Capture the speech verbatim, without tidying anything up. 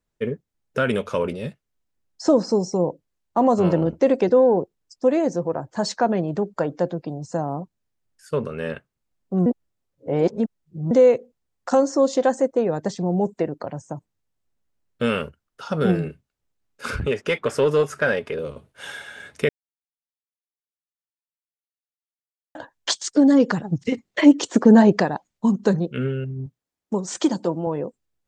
えるダリの香りね。そうそうそう。アマゾンでも売っうん。てるけど、とりあえずほら、確かめにどっか行った時にさ、そうだね。うん。えーで、感想知らせてよ。私も持ってるからさ。うん。多うん。分、いや、結構想像つかないけど、結きつくないから。絶対きつくないから。本当に。うーん。もう好きだと思うよ。